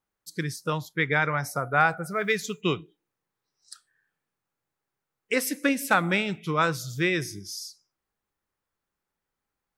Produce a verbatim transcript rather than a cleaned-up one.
os cristãos pegaram essa data, você vai ver isso tudo. Esse pensamento, às vezes,